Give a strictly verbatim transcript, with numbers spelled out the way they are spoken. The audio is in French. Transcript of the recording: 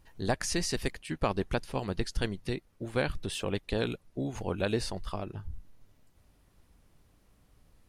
L'accès s'effectue par des plates-formes d'extrémité ouvertes sur lesquelles ouvre l'allée centrale.